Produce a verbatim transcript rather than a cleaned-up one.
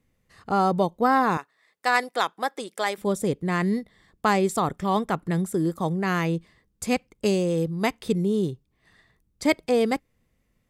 เอ่อบอกว่าการกลับมติไกลโฟเซตนั้นไปสอดคล้องกับหนังสือของนายเท็ด เอ แมคคินนีเท็ด เอ